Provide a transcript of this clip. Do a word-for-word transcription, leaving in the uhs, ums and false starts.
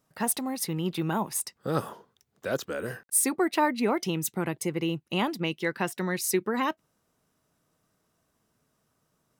Customers who need you most. Oh, that's better. Supercharge your team's productivity and make your customers super happy.